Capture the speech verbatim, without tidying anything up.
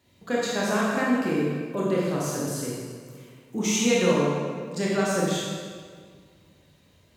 Kukačka záchranky, oddechla jsem si. Už jedou, řekla jsem